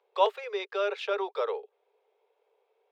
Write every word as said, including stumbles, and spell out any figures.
Coffee maker શરૂ કરો.